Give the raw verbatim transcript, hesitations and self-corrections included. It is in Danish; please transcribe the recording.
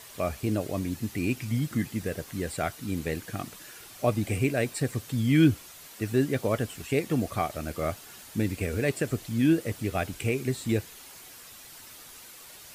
fra hen over midten. Det er ikke ligegyldigt, hvad der bliver sagt i en valgkamp. Og vi kan heller ikke tage for givet, det ved jeg godt, at Socialdemokraterne gør, men vi kan jo heller ikke tage for givet, at de radikale siger,